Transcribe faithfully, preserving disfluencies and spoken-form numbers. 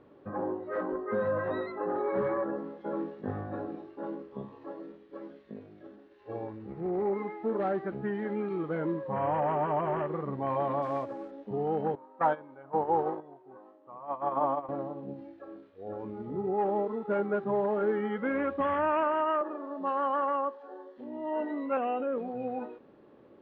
On purpuraiset pilven parmaa, kohtain ne houkuttaa. On nuoruutemme toiveet armaat, onnea ne uskoo.